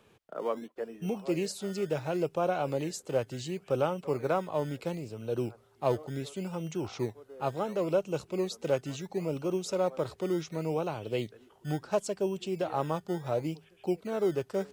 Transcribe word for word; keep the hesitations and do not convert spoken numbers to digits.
موږ د دې ستونزې د حل لپاره عملي ستراتیژي، پلان، پروګرام او میکانیزم لرو او کمیسیون هم جوړ شو. افغان دولت له خپلو ستراتیژیکو ملګرو سره پر خپلو ژمنو ولاړ دی. موږ هڅه کوو چې د عامه پوهاوي، کوکنارو د کښت